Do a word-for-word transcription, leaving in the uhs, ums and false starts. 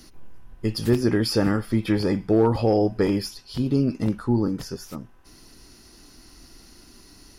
Its visitor center features a borehole-based heating and cooling system.